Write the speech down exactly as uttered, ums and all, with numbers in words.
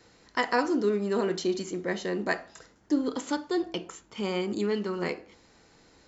I I also don't really know how to change this impression but to a certain extent even though like